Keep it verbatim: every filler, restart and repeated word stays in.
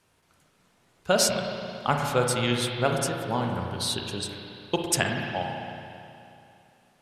Personally, I prefer to use relative line numbers such as up ten or